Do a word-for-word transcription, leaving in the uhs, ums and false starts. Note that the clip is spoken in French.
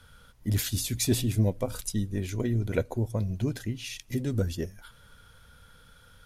Il fit successivement partie des joyaux de la couronne d'Autriche et de Bavière.